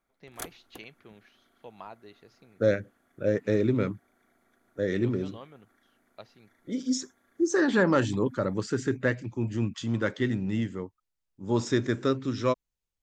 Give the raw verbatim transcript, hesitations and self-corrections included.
tem mais Champions somadas, assim. É, é, é ele mesmo. É ele mesmo. Fenômeno, assim. E, e, e você já imaginou, cara, você ser técnico de um time daquele nível, você ter tantos jogos